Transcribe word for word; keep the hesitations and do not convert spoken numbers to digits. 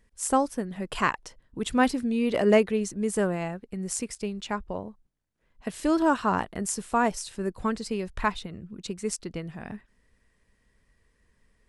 Sultan, her cat, which might have mewed Allegri's Miserere in the Sixtine Chapel, had filled her heart and sufficed for the quantity of passion which existed in her.